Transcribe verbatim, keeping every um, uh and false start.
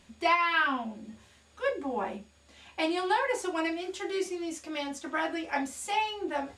down. Good boy. And you'll notice that when I'm introducing these commands to Bradley, I'm saying them